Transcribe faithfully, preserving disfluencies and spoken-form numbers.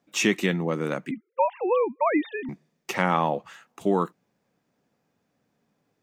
chicken, whether that be cow, pork,